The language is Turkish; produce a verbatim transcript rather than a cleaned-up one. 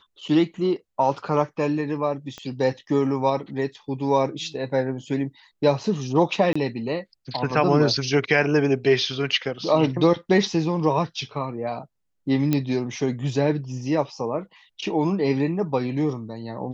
Sürekli alt karakterleri var. Bir sürü Batgirl'ü var. Red Hood'u var. İşte efendim söyleyeyim. Ya sırf Joker'le bile Tam anladın onu mı? diyorsun. Joker'le bile beş sezon çıkarırsın. Yani dört beş sezon rahat çıkar ya. Yemin ediyorum şöyle güzel bir dizi yapsalar ki onun evrenine bayılıyorum ben yani.